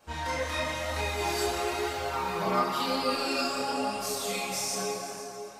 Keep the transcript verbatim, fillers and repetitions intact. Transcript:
Walking streets